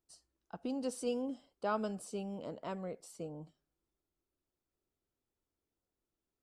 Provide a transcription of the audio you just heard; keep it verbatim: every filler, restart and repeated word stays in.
Apinder Singh, Daman Singh and Amrit Singh.